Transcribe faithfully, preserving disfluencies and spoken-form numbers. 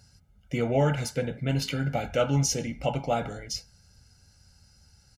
The award has been administered by Dublin City Public Libraries.